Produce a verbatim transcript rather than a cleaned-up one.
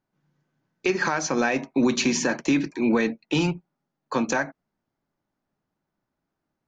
It has a light which is active when in contact